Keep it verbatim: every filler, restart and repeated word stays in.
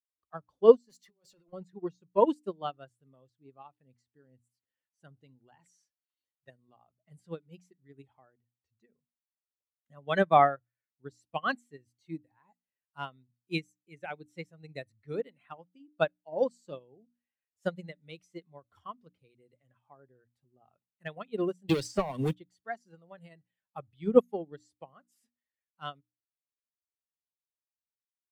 are closest to us, or the ones who were supposed to love us the most, we have often experienced something less than love. And so it makes it really hard to do. Now, one of our responses to that um, is, is, I would say, something that's good and healthy, but also something that makes it more complicated and harder to love. And I want you to listen to a song which expresses, on the one hand, a beautiful response um,